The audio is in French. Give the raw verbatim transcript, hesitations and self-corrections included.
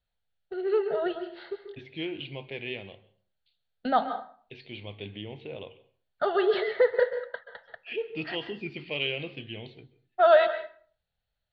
Oui. Est-ce que je m'appelle Rihanna? Non. Est-ce que je m'appelle Beyoncé alors? Oui. De toute façon, si c'est pas Rihanna, c'est Beyoncé. Ouais.